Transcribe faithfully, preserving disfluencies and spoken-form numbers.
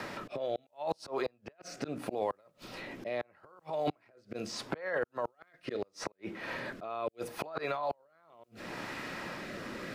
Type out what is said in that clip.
home, also in Destin, Florida, and her home has been spared miraculously uh, with flooding all